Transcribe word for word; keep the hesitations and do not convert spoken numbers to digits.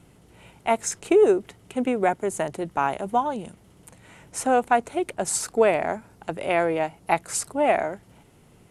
X cubed can be represented by a volume. So if I take a square of area x squared